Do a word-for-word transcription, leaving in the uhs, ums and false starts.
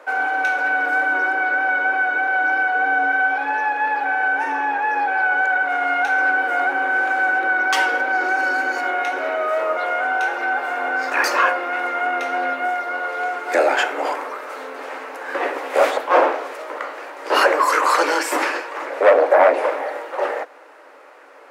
يلا عشان نخرج. يلا هنخرج خلاص. يلا تعالي.